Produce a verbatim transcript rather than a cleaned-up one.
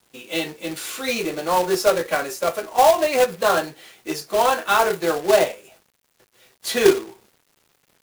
and, and freedom and all this other kind of stuff. And all they have done is gone out of their way to